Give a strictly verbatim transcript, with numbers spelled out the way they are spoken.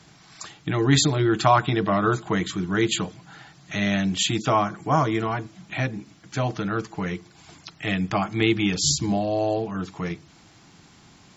You know, recently we were talking about earthquakes with Rachel, and she thought, wow, you know, I hadn't felt an earthquake, and thought maybe a small earthquake.